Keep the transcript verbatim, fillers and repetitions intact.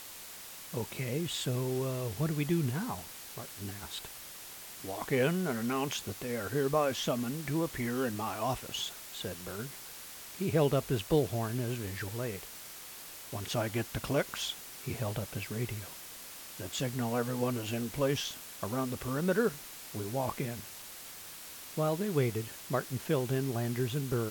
Okay, so uh, what do we do now? Martin asked. Walk in and announce that they are hereby summoned to appear in my office, said Berg. He held up his bullhorn as visual aid. Once I get the clicks, he held up his radio, that signal everyone is in place around the perimeter, we walk in. While they waited, Martin filled in Landers and Berg